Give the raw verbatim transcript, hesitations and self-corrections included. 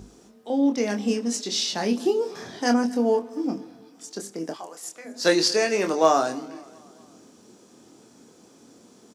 all down here was just shaking, and I thought, hmm, must just be the Holy Spirit. So you're standing in the line,